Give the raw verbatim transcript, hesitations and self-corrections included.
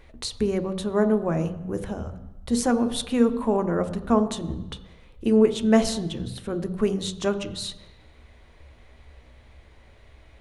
to be able to run away with her to some obscure corner of the continent in which messengers from the Queen's judges